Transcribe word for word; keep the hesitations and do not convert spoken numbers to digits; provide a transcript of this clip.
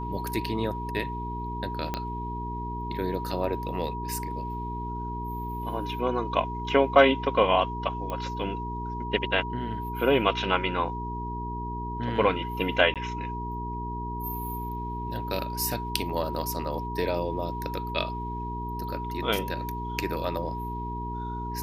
目的によってなんかいろいろ変わると思うんですけど。あ、自分はなんか教会とかがあった方がちょっと見てみたい。うん、古い街並みのところに行ってみたいですね。うん、なんかさっきもあのそのお寺を回ったとかとかって言ってたけど、はい、あの